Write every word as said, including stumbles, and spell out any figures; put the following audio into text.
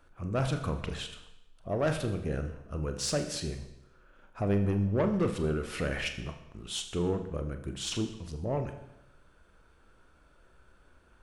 And that accomplished, I left him again and went sightseeing, having been wonderfully refreshed and restored by my good sleep of the morning.